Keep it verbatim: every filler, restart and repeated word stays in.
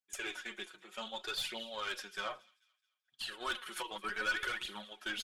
c'est les tripes, les triples fermentations, euh, et cetera, qui vont être plus fortes dans le degré d'alcool, qui vont monter